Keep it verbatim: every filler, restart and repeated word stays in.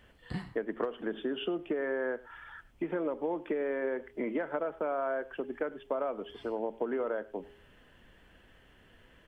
για την πρόσκλησή σου και ήθελα να πω και για χαρά στα εξωτικά της παράδοσης. Έχω πολύ ωραία εκπομπή.